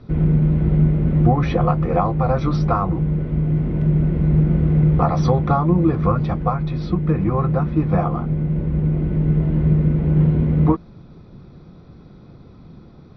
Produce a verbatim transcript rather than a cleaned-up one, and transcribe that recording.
Puxe a lateral para ajustá-lo. Para soltá-lo, levante a parte superior da fivela.